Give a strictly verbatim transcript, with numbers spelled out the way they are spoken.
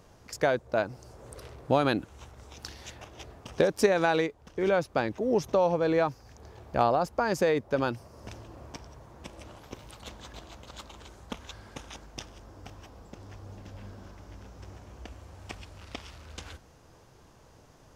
käyttäen. Voi mennä. Tötsien väli ylöspäin kuusi tohvelia ja alaspäin seitsemän.